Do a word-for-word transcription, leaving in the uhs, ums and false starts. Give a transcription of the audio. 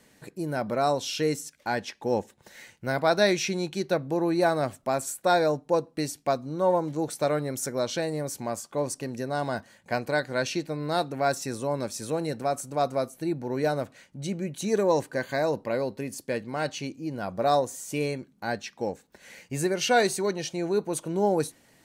и набрал шесть очков. Нападающий Никита Буруянов поставил подпись под новым двухсторонним соглашением с московским «Динамо». Контракт рассчитан на два сезона. В сезоне двадцать два двадцать три Буруянов дебютировал в ка ха эл, провел тридцать пять матчей и набрал семь очков. И завершаю сегодняшний выпуск новость.